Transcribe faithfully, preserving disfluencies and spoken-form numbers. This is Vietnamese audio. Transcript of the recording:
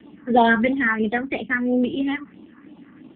Giờ bên Hàn người ta chạy sang Mỹ hết.